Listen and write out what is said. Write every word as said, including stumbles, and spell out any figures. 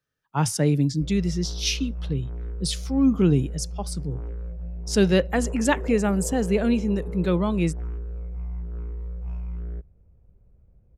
our savings and do this as cheaply, as frugally as possible. So that, as exactly as Alan says, the only thing that can go wrong is